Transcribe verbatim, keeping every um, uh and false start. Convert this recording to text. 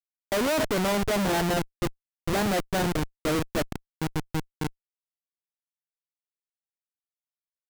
Yote naomba mwana wana sana